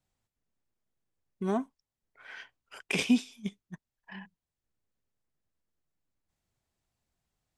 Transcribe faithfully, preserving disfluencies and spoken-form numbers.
¿No? Ok.